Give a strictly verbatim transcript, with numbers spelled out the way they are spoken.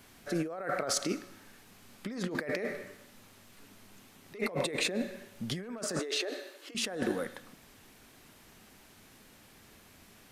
You are a trustee. Please look at it, take objection, give him a suggestion, he shall do it.